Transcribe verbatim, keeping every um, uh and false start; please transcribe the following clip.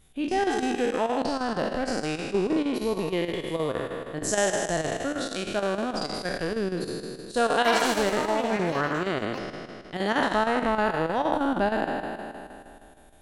He tells Dietrich all the time that presently the winnings will begin to flow in, and says that at first a fellow must expect to lose, so as to win all the more in the end, and that by and by will all come back